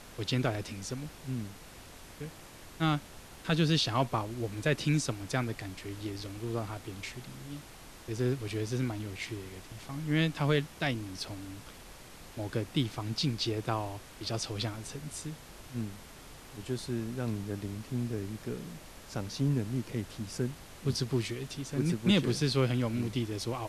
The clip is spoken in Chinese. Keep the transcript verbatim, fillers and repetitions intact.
我今天到底在听什么？嗯，对。那他就是想要把我们在听什么这样的感觉也融入到他编曲里面。其实我觉得这是蛮有趣的一个地方，因为他会带你从某个地方进阶到比较抽象的层次。嗯，也就是让你的聆听的一个赏析能力可以提升，不知不觉提升。你也不是说很有目的的说啊，